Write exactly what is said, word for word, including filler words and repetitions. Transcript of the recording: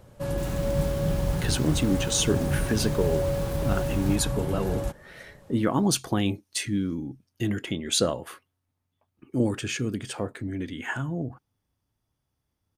Because once you reach a certain physical uh, and musical level, you're almost playing to entertain yourself or to show the guitar community how